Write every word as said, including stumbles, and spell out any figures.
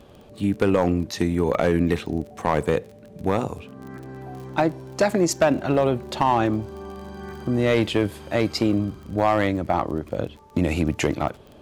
You belong to your own little private world. I definitely spent a lot of time from the age of eighteen worrying about Rupert. You know, he would drink like